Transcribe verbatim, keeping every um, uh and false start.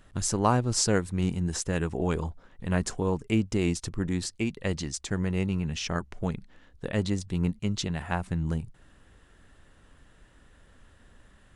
My saliva served me in the stead of oil, and I toiled eight days to produce eight edges terminating in a sharp point, the edges being an inch and a half in length.